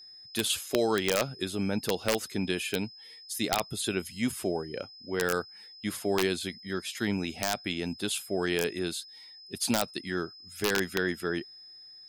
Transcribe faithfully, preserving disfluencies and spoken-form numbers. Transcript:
Dysphoria is a mental health condition. It's the opposite of euphoria, where euphoria is you're extremely happy, and dysphoria is it's not that you're very, very, very